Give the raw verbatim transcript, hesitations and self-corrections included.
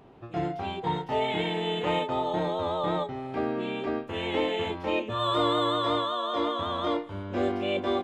雪だけの一滴が雪の